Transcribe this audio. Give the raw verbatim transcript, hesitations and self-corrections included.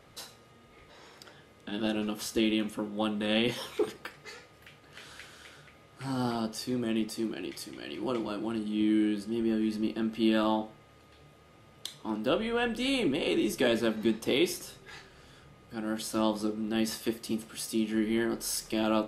I've had enough Stadium for one day. Ah, too many, too many, too many. What do I want to use? Maybe I'll use me M P L on W M D. Hey, these guys have good taste. Got ourselves a nice fifteenth Prestiger here. Let's scout out